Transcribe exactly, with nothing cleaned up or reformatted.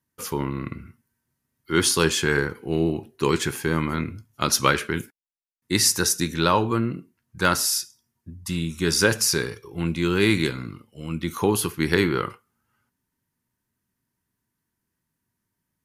von österreichischen oder deutschen Firmen als Beispiel, ist, dass die glauben, dass die Gesetze und die Regeln und die Codes of Behavior